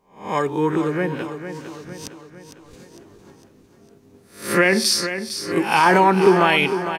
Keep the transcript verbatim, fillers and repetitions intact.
or go to the vendor. Friends, add on to my